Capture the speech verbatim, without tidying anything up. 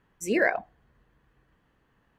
Zero.